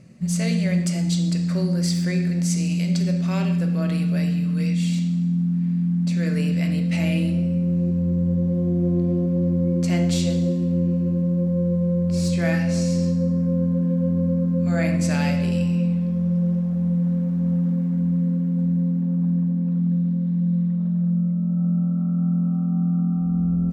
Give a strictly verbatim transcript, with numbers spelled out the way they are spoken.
And setting your intention to pull this frequency into the part of the body where you wish to relieve any pain, tension, stress, or anxiety.